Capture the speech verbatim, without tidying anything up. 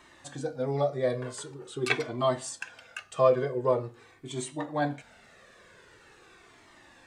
because they're all at the ends, so, so we can get a nice tidy little run. It's just when